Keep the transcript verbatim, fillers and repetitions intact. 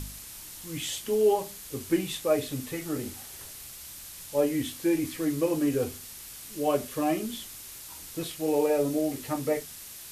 restore the B-space integrity. I use thirty-three millimeter wide frames. This will allow them all to come back